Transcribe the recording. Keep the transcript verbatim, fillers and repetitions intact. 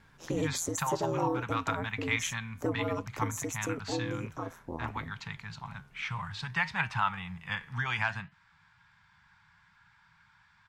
Can you just tell us a little bit about that medication? Maybe it'll be coming to Canada soon, and what your take is on it. Sure. So dexmedetomidine it really hasn't